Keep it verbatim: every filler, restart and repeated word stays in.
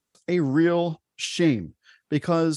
a real shame, because